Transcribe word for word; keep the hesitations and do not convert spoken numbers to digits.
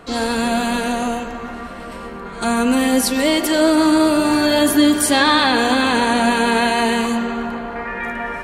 Now I'm as riddle as the time.